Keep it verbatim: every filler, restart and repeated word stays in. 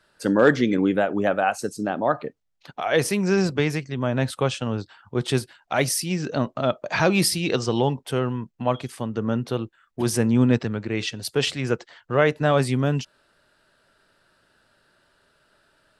it's emerging, and we've had, we have assets in that market. I think this is basically my next question, was, which is I see uh, uh, how you see as a long-term market fundamental with the new net immigration, especially that right now, as you mentioned,